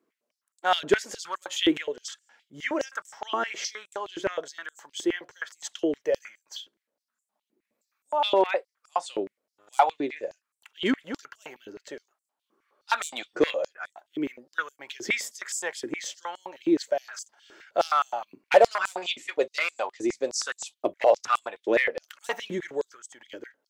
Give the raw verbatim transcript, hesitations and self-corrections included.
Uh, Justin says, what about Shai Gilgeous? You would have to pry Shai Gilgeous-Alexander from Sam Presti's cold dead hands. Well, I also, why would we do that? You you could play him as a two. I mean, you could. I, I mean, really, I mean, because he's six six and he's strong and he is fast. Um, I don't know how he'd fit with Dame, though, because he's been such a ball-dominant player now. I think you could work those two together.